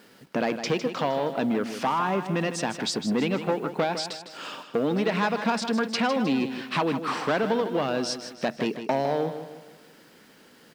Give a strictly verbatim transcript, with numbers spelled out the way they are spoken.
that I'd take a call a mere five minutes after submitting a quote request, only to have a customer tell me how incredible it was that they all